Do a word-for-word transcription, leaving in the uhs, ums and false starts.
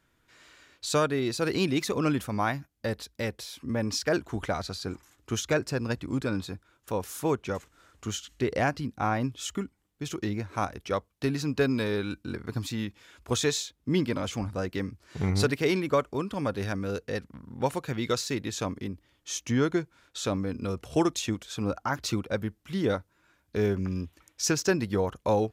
så er det, så er det egentlig ikke så underligt for mig, at, at man skal kunne klare sig selv. Du skal tage den rigtige uddannelse for at få et job. Du, det er din egen skyld, hvis du ikke har et job. Det er ligesom den øh, hvad kan man sige, proces, min generation har været igennem. Mm-hmm. Så det kan egentlig godt undre mig det her med, at hvorfor kan vi ikke også se det som en styrke, som noget produktivt, som noget aktivt, at vi bliver øh, selvstændiggjort og